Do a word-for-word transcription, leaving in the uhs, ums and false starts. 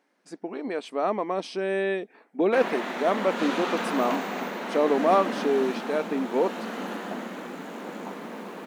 סיפורים היא השוואה ממש בולטת, גם בתיבות עצמם אפשר לומר ששתי התיבות